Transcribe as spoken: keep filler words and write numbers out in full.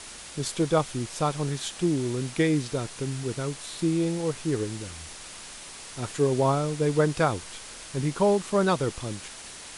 Mister Duffy sat on his stool and gazed at them without seeing or hearing them. After a while they went out, and he called for another punch.